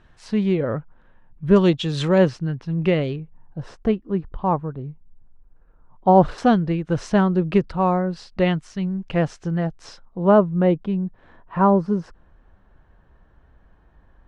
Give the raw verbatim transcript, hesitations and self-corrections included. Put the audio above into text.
seer, villages resonant and gay, a stately poverty. All Sunday the sound of guitars, dancing, castanets, love-making, houses